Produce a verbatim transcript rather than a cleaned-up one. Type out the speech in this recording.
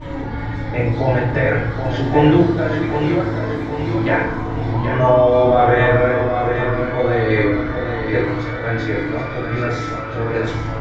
en cometer su conducta, su conducta, ya, ya no va a haber, va a haber tipo de, de consecuencias, ¿no? ¿Qué opinas sobre eso?